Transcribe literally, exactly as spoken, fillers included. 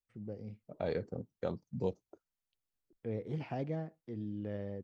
في الباقي. ايوه تمام، يلا دور. آه، ايه الحاجة اللي